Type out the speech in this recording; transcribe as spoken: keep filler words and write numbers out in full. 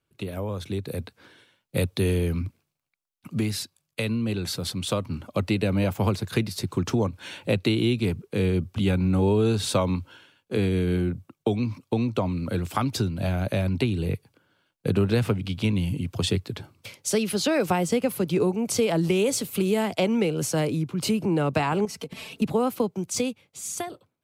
det ærger os lidt, at, at øh, hvis anmeldelser som sådan, og det der med at forholde sig kritisk til kulturen, at det ikke øh, bliver noget, som øh, unge, ungdommen eller fremtiden er, er en del af. Det var derfor, vi gik ind i, i projektet. Så I forsøger jo faktisk ikke at få de unge til at læse flere anmeldelser i Politiken og Berlingske. I prøver at få dem til selv